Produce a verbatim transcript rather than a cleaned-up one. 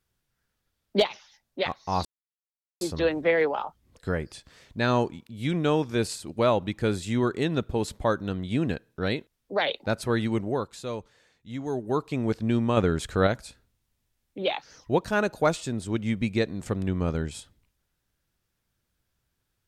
Yes. Yes. Awesome. He's doing very well. Great. Now, you know this well because you were in the postpartum unit, right? Right. That's where you would work. So you were working with new mothers, correct? Yes. What kind of questions would you be getting from new mothers?